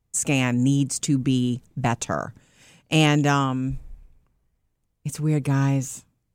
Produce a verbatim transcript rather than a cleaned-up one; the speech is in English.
scan needs to be better. And um, it's weird, guys.